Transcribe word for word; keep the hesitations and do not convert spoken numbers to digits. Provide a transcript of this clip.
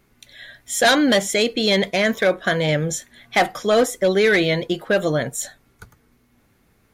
Some Messapian anthroponyms have close Illyrian equivalents.